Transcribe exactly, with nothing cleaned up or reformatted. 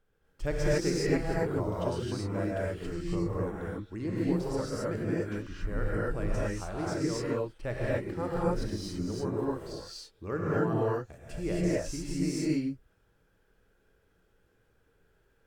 Texas State Technical College's Manufacturing Program reinforces our commitment to prepare and place highly skilled tech competencies in the workforce. Learn more at T S T C.